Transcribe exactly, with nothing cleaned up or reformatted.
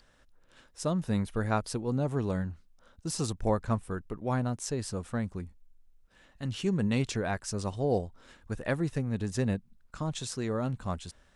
Some things perhaps it will never learn. This is a poor comfort, but why not say so frankly? And human nature acts as a whole, with everything that is in it, consciously or unconsciously.